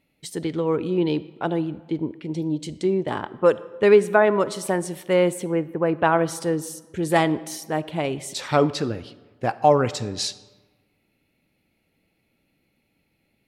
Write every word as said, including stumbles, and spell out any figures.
You studied law at uni. I know you didn't continue to do that, but there is very much a sense of theatre with the way barristers present their case. Totally. They're orators.